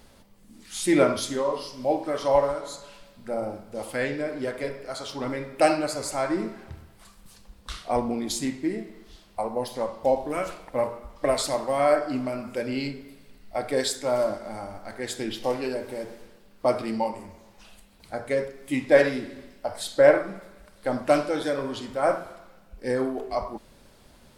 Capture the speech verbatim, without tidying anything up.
silenciós, moltes hores de, de feina i aquest assessorament tan necessari al municipi, al vostre poble, per preservar i mantenir aquesta, uh, aquesta història i aquest patrimoni. Aquest criteri expert que amb tanta generositat heu aportat.